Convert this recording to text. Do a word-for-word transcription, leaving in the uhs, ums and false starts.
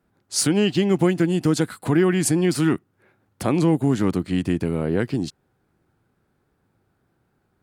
スニーキングポイントに到着。これより潜入する。鍛造工場と聞いていたがやけに